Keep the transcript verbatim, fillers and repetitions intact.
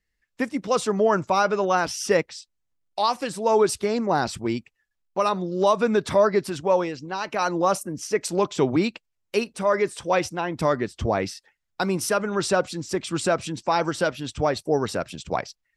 fifty plus or more in five of the last six. Off his lowest game last week, but I'm loving the targets as well. He has not gotten less than six looks a week. Eight targets twice, nine targets twice. I mean, seven receptions, six receptions, five receptions twice, four receptions twice.